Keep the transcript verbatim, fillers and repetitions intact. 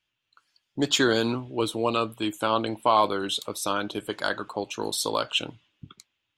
Maturin was one of the founding fathers of scientific agricultural selection.